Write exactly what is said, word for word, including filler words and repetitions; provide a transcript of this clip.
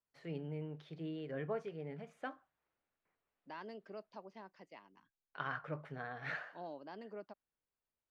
수 있는 길이 넓어지기는 했어? 나는 그렇다고 생각하지 않아. 아, 그렇구나. 어, 나는 그렇다고